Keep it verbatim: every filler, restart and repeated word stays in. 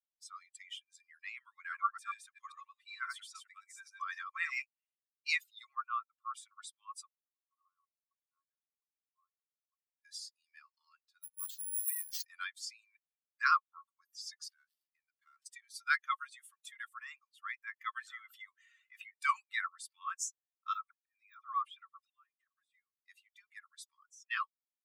salutations in your name or whatever to, to put a little P S or something that says, by the way, if you're not the person responsible, this email on to the person who is. And I've seen that work with Sixta in the past too. So that covers you from two different angles, right? That covers you if you if you don't get a response, um, and the other option of replying covers you if you do get a response. Now,